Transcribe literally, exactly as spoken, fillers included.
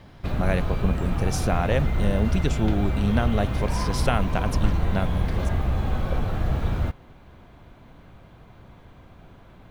magari a qualcuno può interessare, eh, un video su i NAND Light Force sessanta, anzi i NAND Light Force